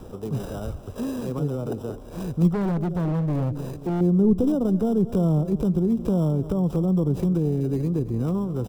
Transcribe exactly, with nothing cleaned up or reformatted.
Tengo que caer. Me mando la risa. Nicola, ¿qué tal? Buen día. Eh, me gustaría arrancar esta, esta entrevista. Estábamos hablando recién de, de Grindetti, ¿no? La